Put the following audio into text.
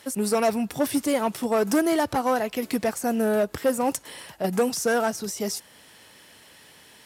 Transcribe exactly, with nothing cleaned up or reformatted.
Nous en avons profité hein, pour donner la parole à quelques personnes euh, présentes, euh, danseurs, associations.